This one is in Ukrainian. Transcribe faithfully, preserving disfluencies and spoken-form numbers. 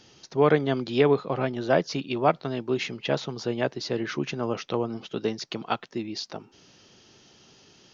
Створенням дієвих організацій і варто найближчим часом зайнятися рішуче налаштованим студентським активістам.